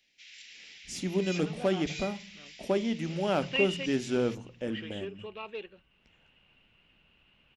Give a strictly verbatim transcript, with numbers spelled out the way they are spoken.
Si vous ne me croyez pas, croyez du moins à cause des œuvres elles-mêmes.